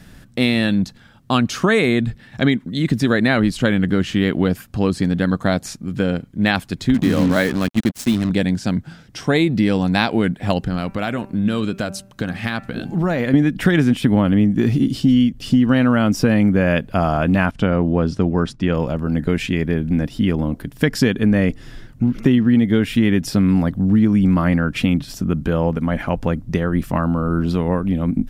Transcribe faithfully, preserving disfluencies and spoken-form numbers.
And on trade, I mean, you can see right now he's trying to negotiate with Pelosi and the Democrats the NAFTA two deal, right? And like you could see him getting some trade deal, and that would help him out. But I don't know that that's going to happen. Right. I mean, the trade is an interesting one. I mean, he he, he ran around saying that uh, NAFTA was the worst deal ever negotiated, and that he alone could fix it. And they they renegotiated some like really minor changes to the bill that might help like dairy farmers or, you know,